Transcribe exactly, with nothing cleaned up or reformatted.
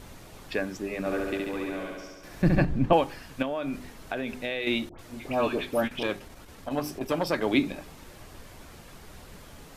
Gen Z and other people, you know, it's no one, no one. I think a you can have a good friendship. Almost, it's almost like a weakness.